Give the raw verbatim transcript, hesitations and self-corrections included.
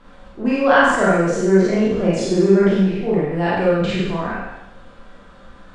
We will ask our host if there is any place where the river can be forded without going too far up.